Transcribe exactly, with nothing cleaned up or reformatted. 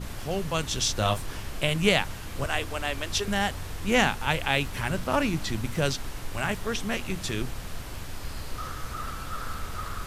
whole bunch of stuff. And yeah, when I when I mentioned that, yeah, I, I kind of thought of you two, because when I first met you two,